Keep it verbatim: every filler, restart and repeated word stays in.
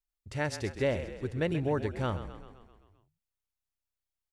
fantastic day, with many more to come.